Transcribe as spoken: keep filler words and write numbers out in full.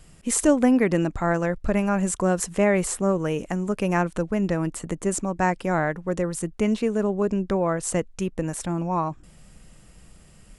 He still lingered in the parlor, putting on his gloves very slowly and looking out of the window into the dismal backyard where there was a dingy little wooden door set deep in the stone wall.